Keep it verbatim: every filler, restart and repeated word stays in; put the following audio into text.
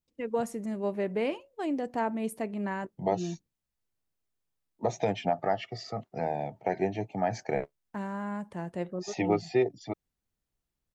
Chegou a se desenvolver bem ou ainda está meio estagnado? Né? Bas- bastante. Na prática, para grande é que mais cresce. Ah, tá, tá Se evoluindo. você, se